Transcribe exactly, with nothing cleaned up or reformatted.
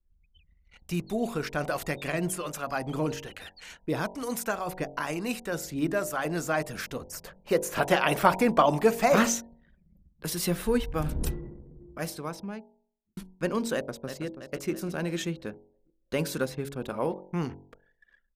Die Buche stand auf der Grenze unserer beiden Grundstücke. Wir hatten uns darauf geeinigt, dass jeder seine Seite stutzt. Jetzt hat er einfach den Baum gefällt. Was? Das ist ja furchtbar. Weißt du was, Mike? Wenn uns so etwas passiert, erzählst du uns eine Geschichte. Denkst du, das hilft heute auch? Hm.